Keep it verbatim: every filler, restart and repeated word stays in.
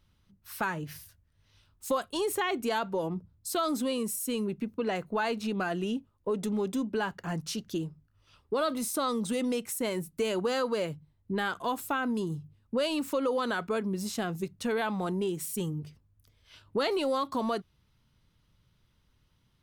five. For inside the album, songs wey im sing with people like Y G Mali, Odumodu Black and Chike. One of the songs wey make sense there well well na Offer Me, wey im follow one abroad musician Victoria Monet sing. When he wan comot